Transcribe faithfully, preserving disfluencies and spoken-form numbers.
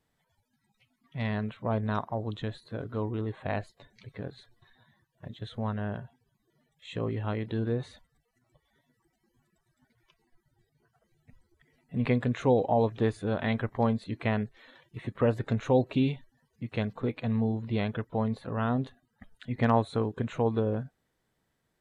And right now I will just uh, go really fast because I just want to show you how you do this. And you can control all of these uh, anchor points. You can, if you press the control key, you can click and move the anchor points around. You can also control the